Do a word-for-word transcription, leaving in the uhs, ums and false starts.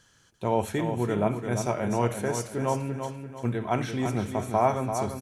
Daraufhin wurde Landmesser erneut festgenommen und im anschließenden Verfahren zur